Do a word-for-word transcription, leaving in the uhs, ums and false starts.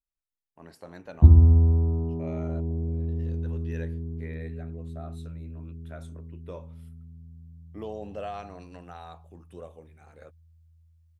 Onestamente no. Cioè, devo dire che gli anglosassoni, non, cioè, soprattutto Londra, non, non ha cultura culinaria.